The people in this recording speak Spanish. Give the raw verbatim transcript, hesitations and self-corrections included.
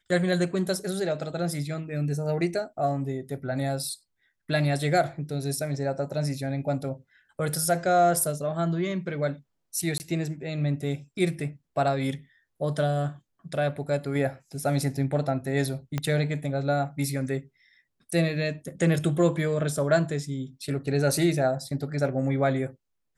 Y al final de cuentas, eso sería otra transición de donde estás ahorita a donde te planeas, planeas llegar. Entonces también sería otra transición en cuanto, ahorita estás acá, estás trabajando bien, pero igual sí o sí tienes en mente irte para vivir otra, otra época de tu vida. Entonces también siento importante eso. Y chévere que tengas la visión de tener, tener tu propio restaurante, si, si lo quieres así, o sea, siento que es algo muy válido.